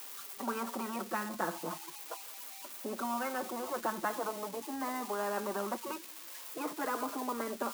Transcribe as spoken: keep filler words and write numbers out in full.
voy a escribir Camtasia. Y como ven, aquí dice Camtasia dos mil diecinueve, voy a darle doble clic y esperamos un momento